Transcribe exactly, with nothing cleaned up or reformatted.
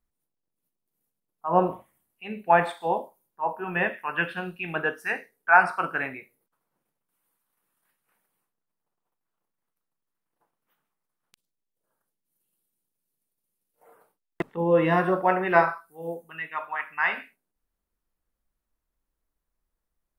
अब हम इन पॉइंट्स को टॉप व्यू में प्रोजेक्शन की मदद से ट्रांसफर करेंगे। तो यहाँ जो पॉइंट मिला वो बनेगा पॉइंट नाइन,